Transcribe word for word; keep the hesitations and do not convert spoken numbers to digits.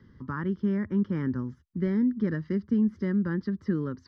body care, and candles. Then get a fifteen stem bunch of tulips